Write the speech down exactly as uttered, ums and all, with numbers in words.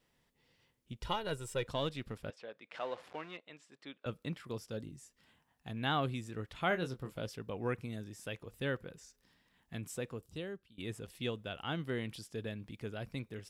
He taught as a psychology professor at the California Institute of Integral Studies, and now he's retired as a professor but working as a psychotherapist. And psychotherapy is a field that I'm very interested in because I think there's